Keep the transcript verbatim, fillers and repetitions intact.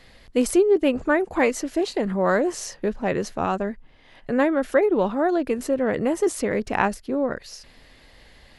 "They seem to think mine quite sufficient, Horace," replied his father, "and I am afraid will hardly consider it necessary to ask yours."